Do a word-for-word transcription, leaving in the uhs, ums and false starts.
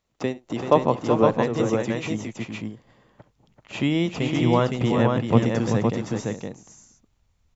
twenty-fourth October nineteen sixty-three, three twenty-one p m and forty-two seconds.